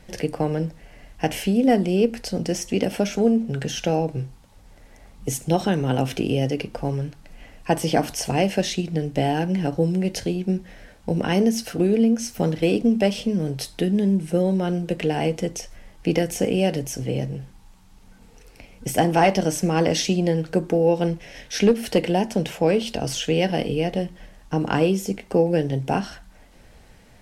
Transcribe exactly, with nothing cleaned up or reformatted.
gekommen, hat viel erlebt und ist wieder verschwunden, gestorben, ist noch einmal auf die Erde gekommen, hat sich auf zwei verschiedenen Bergen herumgetrieben, um eines Frühlings von Regenbächen und dünnen Würmern begleitet, wieder zur Erde zu werden. Ist ein weiteres Mal erschienen, geboren, schlüpfte glatt und feucht aus schwerer Erde am eisig gurgelnden Bach,